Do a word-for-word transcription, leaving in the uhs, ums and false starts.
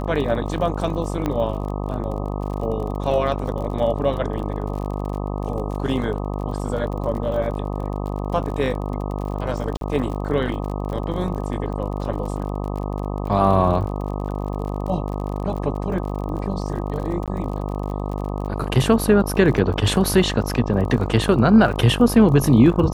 ぱりあの一番感動するのは、あのこう顔洗ったとか、まあ、お風呂上がりでもいいんだけど、こうクリーム保湿剤こう顔にガーってやって、パッて手離したとき手に黒いのがブブンってついてると感動する。ああ。あ、やっぱ取れ抜け落ちてる。いや、えぐいみたいな。なんか化粧水はつけるけど化粧水しかつけてないっていうか、化粧なんなら化粧水も別に言うほど